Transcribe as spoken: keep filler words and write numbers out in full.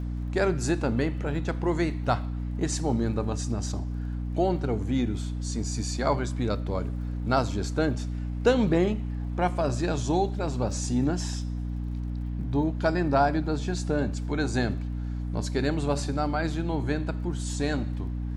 Quero dizer também para a gente aproveitar esse momento da vacinação contra o vírus sincicial respiratório nas gestantes, também para fazer as outras vacinas do calendário das gestantes. Por exemplo, nós queremos vacinar mais de noventa por cento